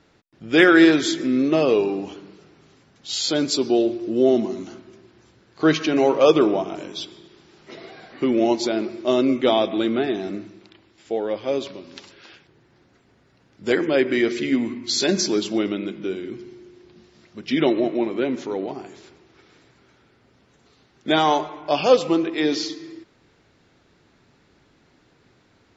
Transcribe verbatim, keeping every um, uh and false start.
There is no sensible woman, Christian or otherwise, who wants an ungodly man for a husband. There may be a few senseless women that do, but you don't want one of them for a wife. Now, a husband is